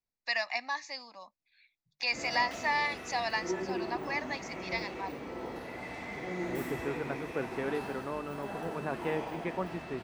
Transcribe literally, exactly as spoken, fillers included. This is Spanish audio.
pero es más seguro que se lanzan, se abalanzan sobre una cuerda y se tiran al mar. Uy, que esto suena súper chévere, pero no, no, no, ¿cómo? O sea, ¿qué, ¿en qué consiste?